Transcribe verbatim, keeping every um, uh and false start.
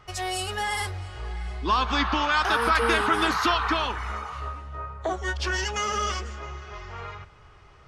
Lovely ball out the back there from the Soko.